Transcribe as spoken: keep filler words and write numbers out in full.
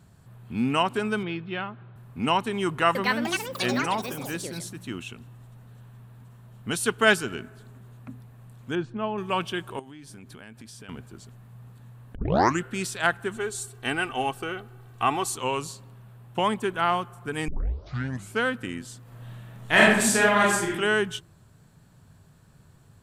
Not in the media, not in your government, government and not in this institution. Mister President, there's no logic or reason to anti-Semitism. Early peace activist and an author, Amos Oz, pointed out that in the nineteen thirties, anti-Semites declared